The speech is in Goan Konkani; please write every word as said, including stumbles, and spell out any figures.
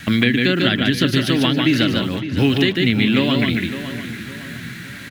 आंबेडकर राज्यसभेचो वांगडी जातालो, भोवतेक नेमिल्लो वांगडी.